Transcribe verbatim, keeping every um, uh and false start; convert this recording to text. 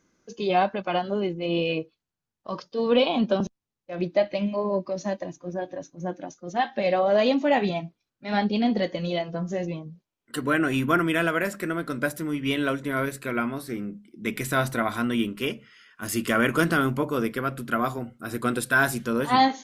que llevaba preparando desde octubre, entonces ahorita tengo cosa tras cosa, tras cosa, tras cosa, pero de ahí en fuera bien, me mantiene entretenida, entonces bien. Qué bueno, y bueno, mira, la verdad es que no me contaste muy bien la última vez que hablamos en de qué estabas trabajando y en qué. Así que a ver, cuéntame un poco de qué va tu trabajo, hace cuánto estás y todo eso. Ah,